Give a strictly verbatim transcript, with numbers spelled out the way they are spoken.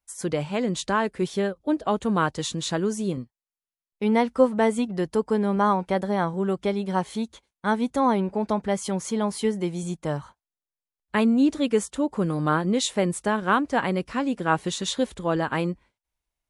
zu der hellen Stahlküche und automatischen Jalousien. Une alcôve basique de Tokonoma encadrait un rouleau calligraphique, invitant à une contemplation silencieuse des visiteurs. Ein niedriges Tokonoma-Nischfenster rahmte eine kalligraphische Schriftrolle ein,